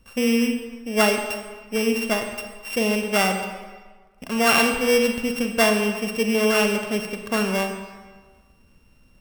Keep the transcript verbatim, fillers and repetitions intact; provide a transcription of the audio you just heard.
Blue, white, wing set, sand red. A more unpolluted piece of bone existed nowhere on the coast of Cornwall.